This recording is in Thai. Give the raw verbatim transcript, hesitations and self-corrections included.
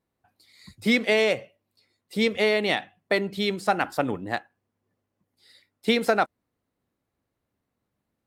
ทีม A ทีม A เนี่ยเป็นทีมสนับสนุนฮะทีมสนับ